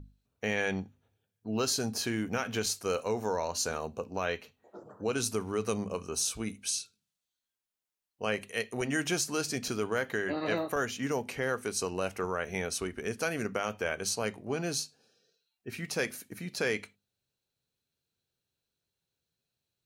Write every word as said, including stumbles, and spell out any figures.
and listen to not just the overall sound, but like, what is the rhythm of the sweeps? Like when you're just listening to the record uh-huh. at first, you don't care if it's a left or right hand sweep. It's not even about that. It's like, when is, if you take, if you take